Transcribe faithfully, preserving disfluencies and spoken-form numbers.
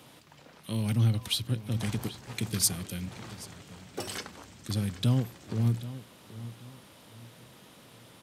Oh, I don't have a suppressor. Okay, get this, get this out then. Because I don't want...